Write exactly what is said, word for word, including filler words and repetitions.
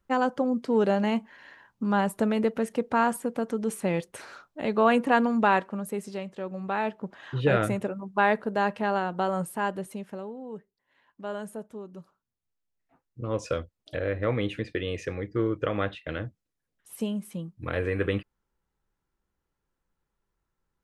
aquela tontura, né? Mas também depois que passa, tá tudo certo. É igual entrar num barco, não sei se já entrou em algum barco. A hora que você Já. entra no barco, dá aquela balançada assim, fala, uh, balança tudo. Nossa, é realmente uma experiência muito traumática, né? Sim, sim. Mas ainda bem